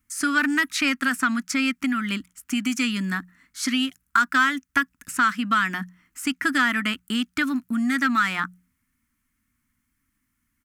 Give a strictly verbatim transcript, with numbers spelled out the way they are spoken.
സുവർണക്ഷേത്ര സമുച്ചയത്തിനുള്ളിൽ സ്ഥിതി ചെയ്യുന്ന ശ്രീ അകാൽ തഖ്ത് സാഹിബാണ് സിഖുകാരുടെ ഏറ്റവും ഉന്നതമായ